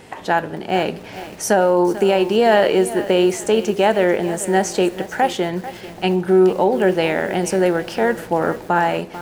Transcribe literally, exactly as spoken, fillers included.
out of an egg. So the idea is that they stayed together in this nest-shaped depression and grew older there, and so they were cared for by